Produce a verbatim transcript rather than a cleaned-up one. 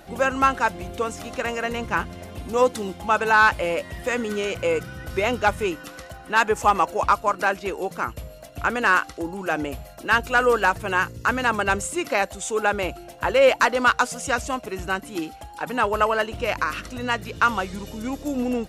gouvernement ka bi tonsiki kerengerenen kan no tun kumabela eh, feminye eh, ben gafe na be fama ko accord d'Alger au kan amena olu lame nan klalo la fana amena madame Sika ya tuso lame ale adema association présidentielle abina wala wala like a haklina di ama yuruku yuruku munu